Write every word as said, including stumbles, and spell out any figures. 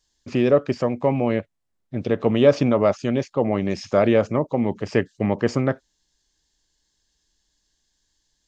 considero que son como, eh, entre comillas, innovaciones como innecesarias, ¿no? Como que se, como que es una